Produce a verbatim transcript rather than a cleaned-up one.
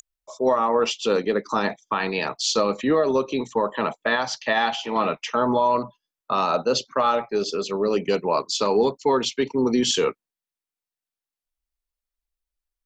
four hours to get a client financed. So if you are looking for kind of fast cash, you want a term loan, uh, this product is, is a really good one. So we'll look forward to speaking with you soon.